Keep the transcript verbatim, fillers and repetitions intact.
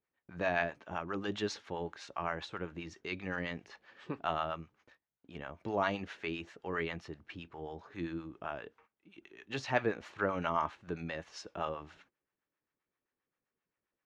that uh, religious folks are sort of these ignorant, um, you know, blind faith-oriented people who uh, just haven't thrown off the myths of